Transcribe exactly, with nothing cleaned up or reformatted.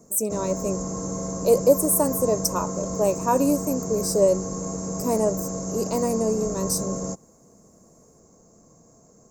You know, I think it, it's a sensitive topic. Like, how do you think we should kind of, and I know you mentioned